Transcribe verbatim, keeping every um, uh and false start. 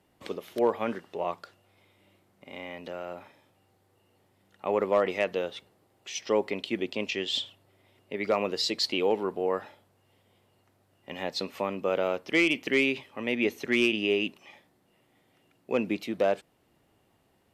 with a four hundred block, and uh, I would have already had the stroke in cubic inches, maybe gone with a sixty overbore and had some fun. But uh, three eighty-three or maybe a three eighty-eight wouldn't be too bad.